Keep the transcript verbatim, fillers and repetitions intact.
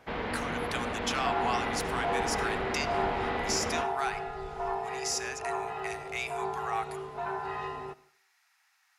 Could have done the job while he was prime minister and didn't. He's still right when he says, and, and Ehud Barak